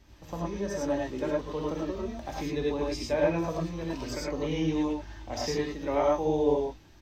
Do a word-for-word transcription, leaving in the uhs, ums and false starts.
La familia se van a explicar los comportamientos a fin de poder visitar a la familia, conversar con ellos, hacer este trabajo